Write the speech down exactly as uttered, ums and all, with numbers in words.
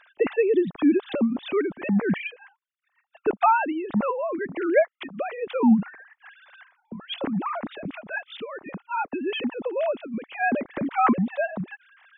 They say it is due to some sort of inertia. The body is no longer directed by its owner, or some nonsense of that sort in opposition to the laws of mechanics and common sense.